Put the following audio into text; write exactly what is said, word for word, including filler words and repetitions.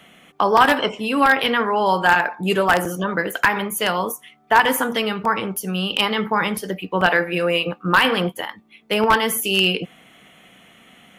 A lot of, if you are in a role that utilizes numbers, I'm in sales, that is something important to me and important to the people that are viewing my LinkedIn. They want to see